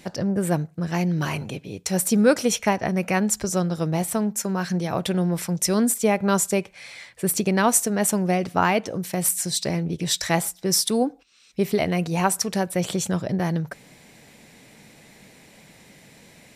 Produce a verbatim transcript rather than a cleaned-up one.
im gesamten Rhein-Main-Gebiet. Du hast die Möglichkeit, eine ganz besondere Messung zu machen, die autonome Funktionsdiagnostik. Es ist die genaueste Messung weltweit, um festzustellen, wie gestresst bist du, wie viel Energie hast du tatsächlich noch in deinem Körper.